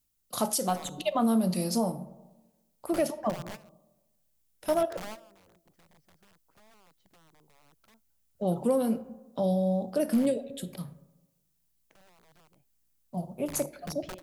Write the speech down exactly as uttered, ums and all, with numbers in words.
같이 맞추기만 하면 돼서 크게 상관없어. 편할 거. 어, 그러면, 어, 그래, 금요일 좋다. 어, 일찍 가서?